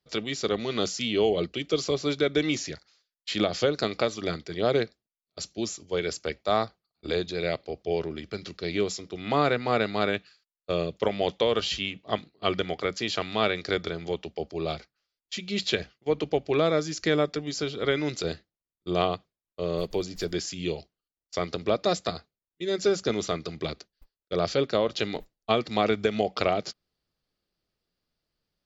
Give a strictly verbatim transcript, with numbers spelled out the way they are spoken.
trebui să rămână C E O al Twitter sau să-și dea demisia. Și la fel ca în cazurile anterioare, a spus, voi respecta alegerea poporului, pentru că eu sunt un mare, mare, mare uh, promotor și am, al democrației și am mare încredere în votul popular. Și ghiși ce? Votul popular a zis că el ar trebui să renunțe la uh, poziția de C E O. S-a întâmplat asta? Bineînțeles că nu s-a întâmplat. Că la fel ca orice alt mare democrat,